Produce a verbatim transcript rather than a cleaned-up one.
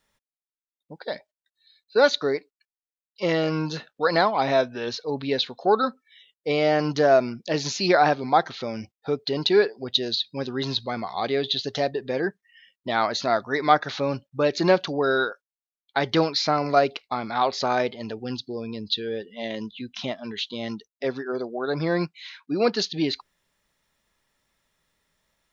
Okay, so that's great. And right now I have this O B S recorder, and um, as you can see here, I have a microphone hooked into it, which is one of the reasons why my audio is just a tad bit better. Now, it's not a great microphone, but it's enough to where I don't sound like I'm outside and the wind's blowing into it and you can't understand every other word I'm hearing. We want this to be as